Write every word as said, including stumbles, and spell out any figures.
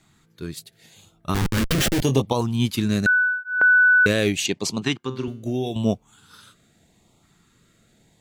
То есть а, найти что-то дополнительное, посмотреть по-другому.